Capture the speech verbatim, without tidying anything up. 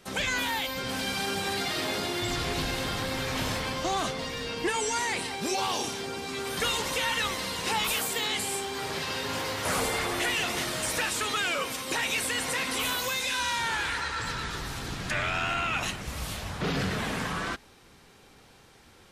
Period! Huh! No way! Whoa! Go get him, Pegasus! Hit him! Special move! Pegasus Tachyon Winger! Uh!